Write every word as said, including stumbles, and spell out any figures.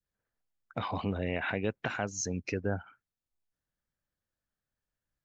والله حاجات تحزن كده.